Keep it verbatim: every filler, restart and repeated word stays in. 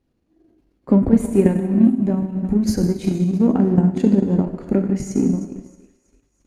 Con questi raduni dà un impulso decisivo al lancio del rock progressivo.